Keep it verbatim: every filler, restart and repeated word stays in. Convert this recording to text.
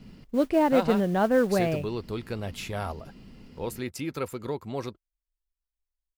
Look at it ага. in another way. Все это было только начало. После титров игрок может